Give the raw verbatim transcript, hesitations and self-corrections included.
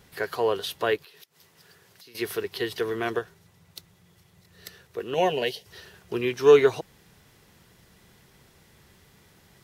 I call it a spike. It's easier for the kids to remember. But normally, when you drill your hole,